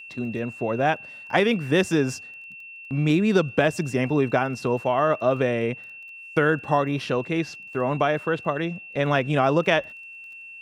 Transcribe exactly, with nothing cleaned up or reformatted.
tuned in for that. I think this is maybe the best example we've gotten so far of a third party showcase thrown by a first party. And like, you know, I look at